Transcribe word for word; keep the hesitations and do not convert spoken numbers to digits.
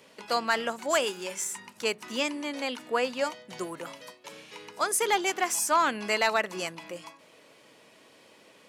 toman los bueyes que tienen el cuello duro. Once las letras son del aguardiente.